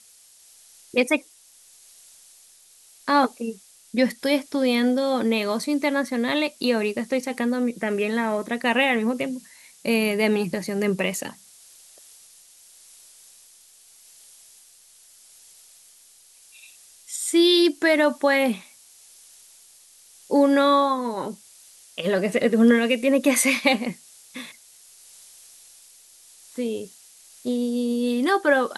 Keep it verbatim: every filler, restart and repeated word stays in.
Ese, ah, ok. Yo estoy estudiando negocios internacionales y ahorita estoy sacando mi- también la otra carrera al mismo tiempo eh, de administración de empresas. Sí, pero pues uno es lo que se- uno lo que tiene que hacer. Sí. Y no, pero